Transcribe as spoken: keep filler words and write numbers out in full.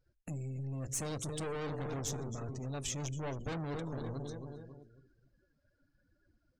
לייצר את אותו אור גדול שדיברתי עליו, שיש בו הרבה מאוד קולות.